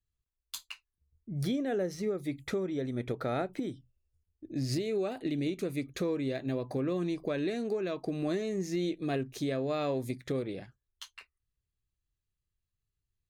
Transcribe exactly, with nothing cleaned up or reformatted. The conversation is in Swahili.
Jina la ziwa Victoria limetoka wapi? Ziwa limeitwa Victoria na wakoloni kwa lengo la kumwenzi malkia wao Victoria.